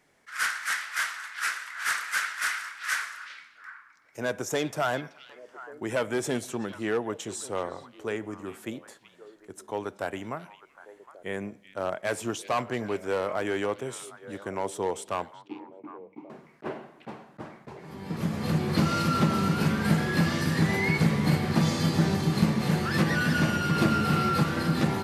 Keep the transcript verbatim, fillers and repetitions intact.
And at the same time, we have this instrument here, which is uh, played with your feet. It's called a tarima. And uh, as you're stomping with the ayoyotes, you can also stomp.